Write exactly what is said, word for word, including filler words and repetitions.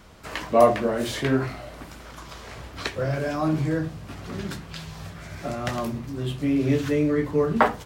Bob Grice here. Brad Allen here. Um, this meeting is being recorded.